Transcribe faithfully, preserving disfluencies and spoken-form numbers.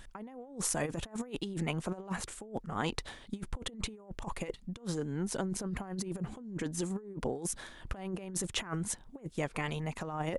I know also that every evening for the last fortnight you've put into your pocket dozens and sometimes even hundreds of roubles, playing games of chance with Yevgeny Nikolaevich.